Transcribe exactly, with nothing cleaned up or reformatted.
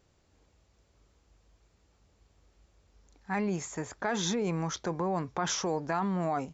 алиса скажи ему чтобы он пошел домой